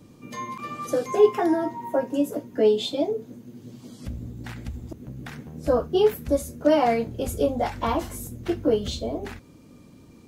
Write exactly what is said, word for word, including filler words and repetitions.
So take a look for this equation. So if the squared is in the x equation,